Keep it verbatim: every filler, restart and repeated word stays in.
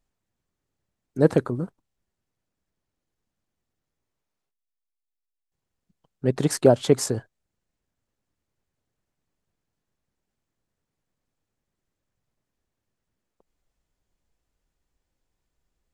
Ne takıldı? Matrix gerçekse.